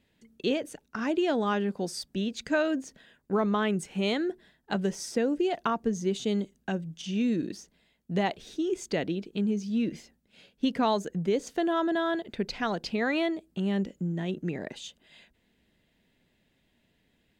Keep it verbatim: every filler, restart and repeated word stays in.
Its ideological speech codes reminds him of the Soviet opposition of Jews that he studied in his youth. He calls this phenomenon totalitarian and nightmarish.